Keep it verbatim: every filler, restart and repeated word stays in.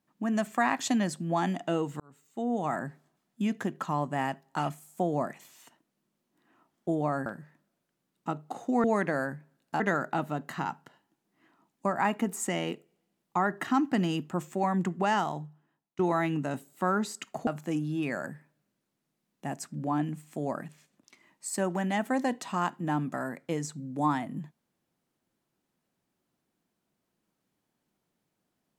When the fraction is one over four, you could call that a fourth, or a quarter of a cup. Or I could say, our company performed well during the first quarter of the year. That's one-fourth. So whenever the top number is one,